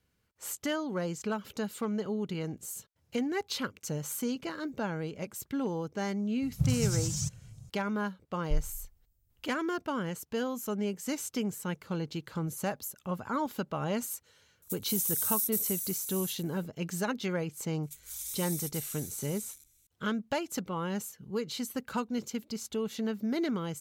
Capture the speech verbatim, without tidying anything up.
still raised laughter from the audience. In their chapter, Seeger and Barry explore their new theory, gamma bias. Gamma bias builds on the existing psychology concepts of alpha bias, which is the cognitive distortion of exaggerating gender differences, and beta bias, which is the cognitive distortion of minimizing